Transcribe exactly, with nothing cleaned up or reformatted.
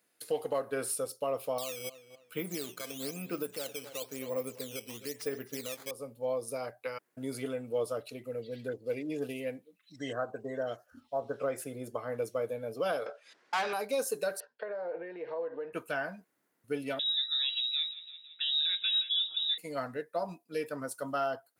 spoke about this as part of our preview coming into the Champions Trophy. One of the things that we did say between us wasn't was that uh, New Zealand was actually going to win this very easily, and we had the data of the Tri-Series behind us by then as well. And I guess that's kind of really how it went to plan. Will Young making one hundred. Tom Latham has come back